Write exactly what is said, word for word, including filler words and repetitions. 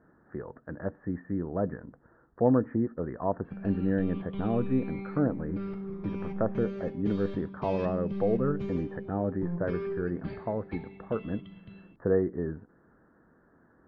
Field, an F C C legend, former chief of the Office of Engineering and Technology, and currently he's a professor at University of Colorado Boulder in the Technology, Cybersecurity, and Policy Department. Today is